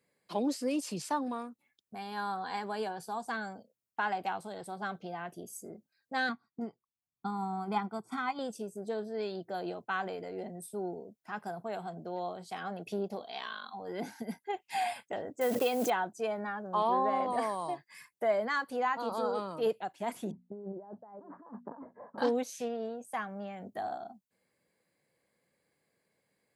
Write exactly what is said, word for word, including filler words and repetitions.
同时一起上吗？没有，哎，我有时候上芭蕾雕塑，有时候上皮拉提斯。那嗯嗯，两个差异其实就是一个有芭蕾的元素，它可能会有很多想要你劈腿啊，或者就就是踮脚尖啊什么之类的。哦、对，那皮拉提斯、嗯嗯嗯、呃皮拉提斯比较在呼吸上面的。